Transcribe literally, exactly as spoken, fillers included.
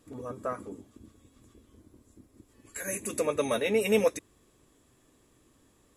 puluhan tahun. Karena itu teman-teman, ini ini motif